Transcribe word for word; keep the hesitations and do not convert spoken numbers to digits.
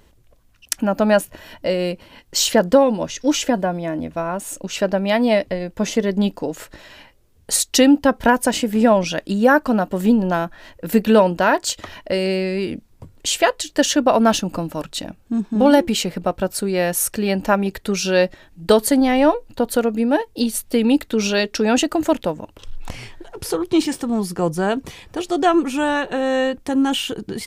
Natomiast y, świadomość, uświadamianie was, uświadamianie y, pośredników, z czym ta praca się wiąże i jak ona powinna wyglądać, y, świadczy też chyba o naszym komforcie, mhm. bo lepiej się chyba pracuje z klientami, którzy doceniają to, co robimy i z tymi, którzy czują się komfortowo. Absolutnie się z tobą zgodzę. Też dodam, że ten nasz